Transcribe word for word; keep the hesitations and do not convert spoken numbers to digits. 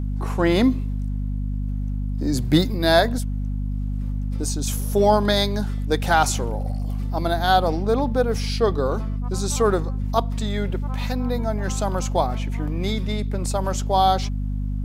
Cream, these beaten eggs. This is forming the casserole. I'm gonna add a little bit of sugar. This is sort of up to you depending on your summer squash. If you're knee deep in summer squash,